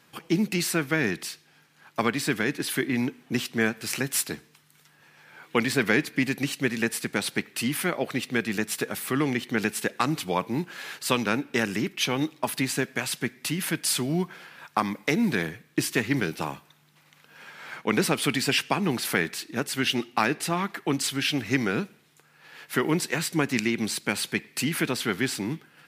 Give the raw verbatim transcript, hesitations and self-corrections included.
in dieser Welt. Aber diese Welt ist für ihn nicht mehr das Letzte. Und diese Welt bietet nicht mehr die letzte Perspektive, auch nicht mehr die letzte Erfüllung, nicht mehr letzte Antworten, sondern er lebt schon auf diese Perspektive zu, am Ende ist der Himmel da. Und deshalb so dieses Spannungsfeld ja, zwischen Alltag und zwischen Himmel. Für uns erstmal die Lebensperspektive, dass wir wissen,